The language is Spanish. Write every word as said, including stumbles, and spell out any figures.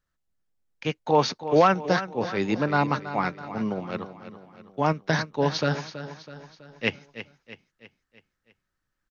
¿Qué cosas, cuántas cosas? Y dime nada más cuántas, un número. ¿Cuántas cosas eh,